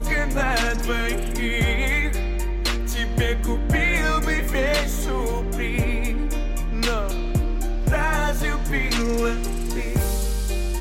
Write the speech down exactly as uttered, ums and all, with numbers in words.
на двоих. Тебе купил бы весь сюрприз, но разлюбила ты.